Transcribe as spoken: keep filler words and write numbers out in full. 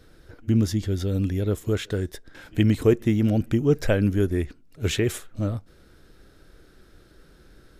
wie man sich also einen Lehrer vorstellt. Wenn mich heute jemand beurteilen würde, ein Chef, ja,